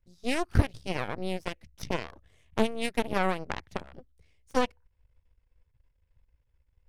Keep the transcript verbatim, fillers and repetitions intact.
you could hear music too, and you could hear ringback tone. So like